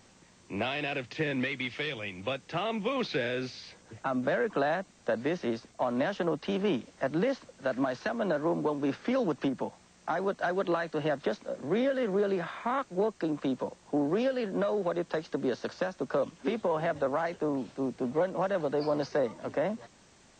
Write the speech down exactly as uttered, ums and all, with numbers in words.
Nine out of ten may be failing, but Tom Vu says, I'm very glad that this is on national T V. At least that my seminar room won't be filled with people. I would, I would like to have just really, really hard-working people who really know what it takes to be a success to come. People have the right to, to, to run whatever they want to say, okay?